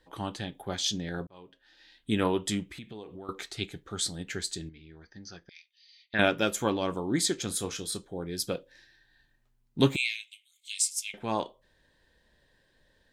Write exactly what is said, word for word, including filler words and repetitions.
content questionnaire about, you know, do people at work take a personal interest in me or things like that. And that's where a lot of our research on social support is. But looking at the workplace, it's like, well,